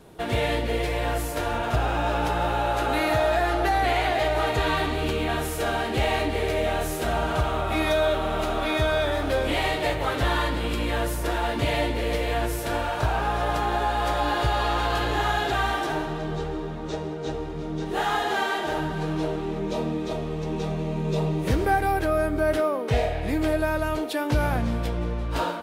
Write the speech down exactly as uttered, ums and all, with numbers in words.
Embedodo, embedo, nimelala mchangani.